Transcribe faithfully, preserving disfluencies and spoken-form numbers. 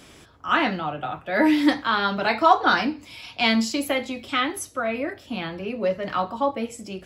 I am not a doctor, um, but I called mine and she said you can spray your candy with an alcohol-based